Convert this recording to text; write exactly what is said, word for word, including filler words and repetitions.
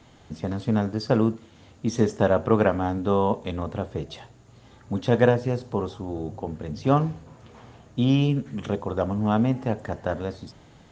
Agencia Nacional de Salud y se estará programando en otra fecha. Muchas gracias por su comprensión y recordamos nuevamente acatar las instrucciones.